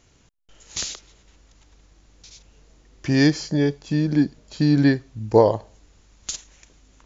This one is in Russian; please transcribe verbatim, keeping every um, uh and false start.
песня тили тили ба